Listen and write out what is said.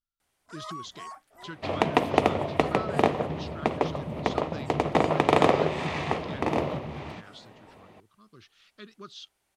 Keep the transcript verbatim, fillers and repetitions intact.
is to escape, to try to distract yourself with something that you're trying to accomplish. And what's